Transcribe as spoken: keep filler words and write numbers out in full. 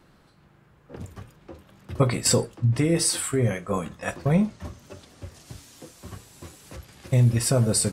Okay, so these three are going that way, and this other